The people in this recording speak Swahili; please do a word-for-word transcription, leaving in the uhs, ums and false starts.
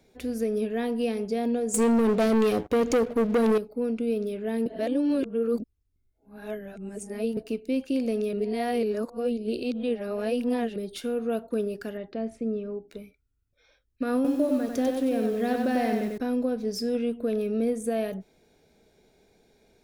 tu zenye rangi ya njano zimo ndani ya pete kubwa nyekundu yenye rangi balumu duru wara mazai. Pikipiki lenye milaa iloko ili idi rawainga limechorwa kwenye karatasi nyeupe. Maumbo matatu ya mraba yamepangwa vizuri kwenye meza ya